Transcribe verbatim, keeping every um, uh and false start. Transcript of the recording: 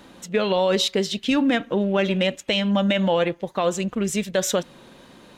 biológicas, de que o, o alimento tem uma memória por causa, inclusive, da sua